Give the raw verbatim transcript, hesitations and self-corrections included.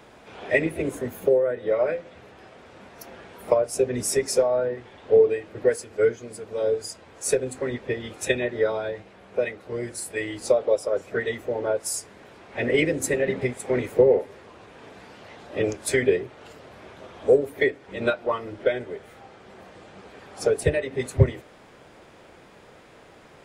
Anything from four eighty i, five seventy-six i, or the progressive versions of those, seven twenty p, ten eighty i, that includes the side-by-side three D formats, and even ten eighty p twenty-four in two D, all fit in that one bandwidth. So ten eighty p twenty-four